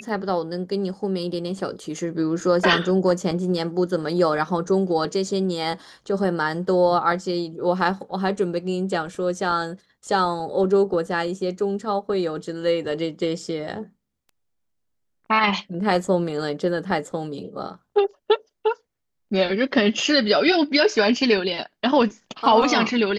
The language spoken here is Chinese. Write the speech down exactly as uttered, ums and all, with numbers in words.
猜不到，我能给你后面一点点小提示，比如说像中国前几年不怎么有，然后中国这些年就会蛮多，而且我还我还准备跟你讲说像像欧洲国家一些中超会有之类的这这些。哎，你太聪明了，你真的太聪明了。没有，就可能吃的比较，因为我比较喜欢吃榴莲，然后我好想吃榴莲。